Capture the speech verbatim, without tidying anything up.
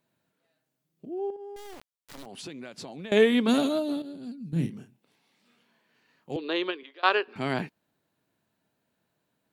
Ooh, come on, sing that song. Naaman, Naaman. Oh, Naaman, you got it? All right.